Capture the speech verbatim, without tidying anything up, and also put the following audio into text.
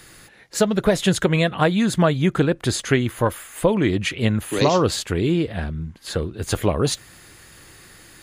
Some of the questions coming in. I use my eucalyptus tree for foliage in floristry. Um, so it's a florist.